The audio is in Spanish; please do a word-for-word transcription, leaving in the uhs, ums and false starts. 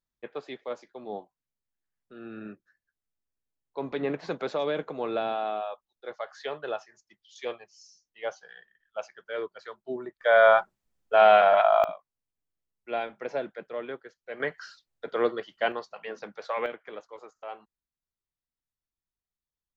Nieto sí fue así como... Mmm, con Peña Nieto se empezó a ver como la putrefacción de las instituciones, dígase, la Secretaría de Educación Pública, la, la empresa del petróleo, que es Pemex, Petróleos Mexicanos, también se empezó a ver que las cosas estaban